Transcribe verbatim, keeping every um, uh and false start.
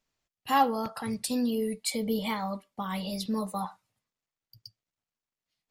Power continued to be held by his mother.